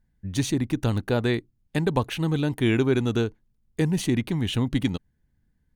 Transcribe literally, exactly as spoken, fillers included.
ഇജ്ജ് ശരിക്ക് തണുക്കാതെ എന്റെ ഭക്ഷണമെല്ലാം കേടുവരുന്നത് എന്നെ ശരിക്കും വിഷമിപ്പിക്കുന്നു.